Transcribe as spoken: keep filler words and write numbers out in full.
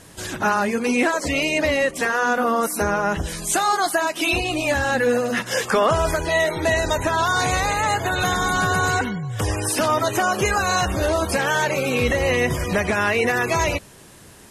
歩み始めたのさ、その先にある交差点でまた会えたら、その時は二人で長い長い